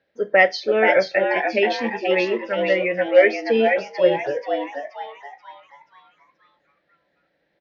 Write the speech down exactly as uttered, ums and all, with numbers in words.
the Bachelor of Education degree from the University of Wales.